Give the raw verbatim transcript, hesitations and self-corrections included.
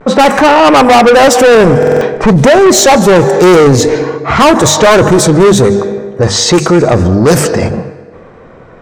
dot com, I'm Robert Estrin. Today's subject is how to start a piece of music, the secret of lifting.